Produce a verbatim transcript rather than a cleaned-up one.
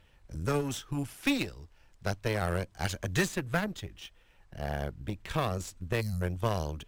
those who feel that they are a, at a disadvantage uh, because they are involved